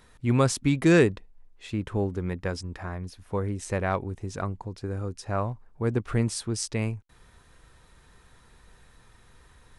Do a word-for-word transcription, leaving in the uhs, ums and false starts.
You must be good, she told him a dozen times before he set out with his uncle to the hotel where the prince was staying.